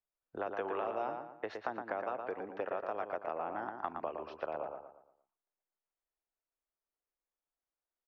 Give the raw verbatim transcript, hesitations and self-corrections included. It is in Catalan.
La teulada és tancada per un terrat a la catalana amb balustrada.